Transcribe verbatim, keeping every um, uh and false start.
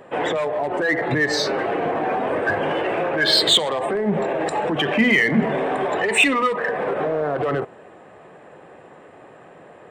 So I'll take this, this sort of thing, put your key in. If you look, uh, I don't have